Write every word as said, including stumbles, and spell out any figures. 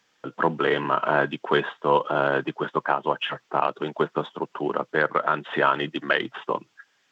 il problema eh, di, questo, eh, di questo caso accertato in questa struttura per anziani di Maidstone.